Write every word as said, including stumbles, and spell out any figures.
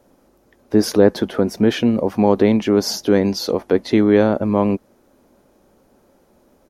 This led to transmission of more dangerous strains of bacteria among